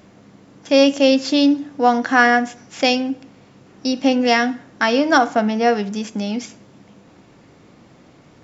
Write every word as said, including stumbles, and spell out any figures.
Tay Kay Chin Wong Kan Seng Ee Peng Liang are you not familiar with these names